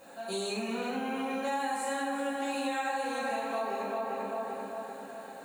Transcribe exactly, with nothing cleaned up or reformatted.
إنا سنلقي عليك قولا